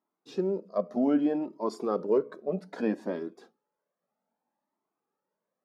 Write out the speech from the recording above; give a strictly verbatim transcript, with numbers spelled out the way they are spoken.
Apulien, Osnabrück und Krefeld.